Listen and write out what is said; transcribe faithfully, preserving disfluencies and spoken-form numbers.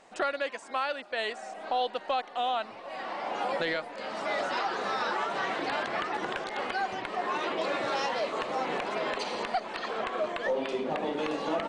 Trying to make a smiley face. Hold the fuck on. There you go. Only a couple minutes left.